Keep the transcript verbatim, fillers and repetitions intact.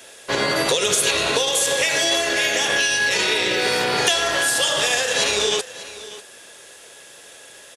Con los tambos que mueven a